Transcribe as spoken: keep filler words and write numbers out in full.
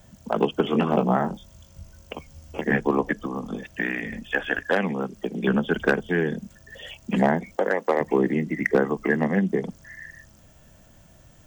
a dos personas armadas, por lo que tú, este, se acercaron, tendrían que acercarse más para, para poder identificarlo plenamente, ¿no?